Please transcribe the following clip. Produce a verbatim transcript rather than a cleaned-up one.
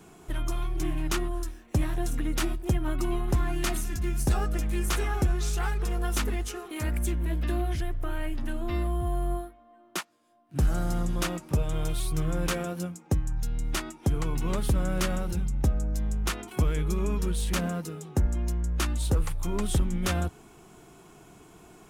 В другом берегу я разглядеть не могу. А если ты все-таки сделаешь шаг мне навстречу, я к тебе тоже пойду. Нам опасно рядом, любовь снаряда, твои губы с ядом, со вкусом мяты.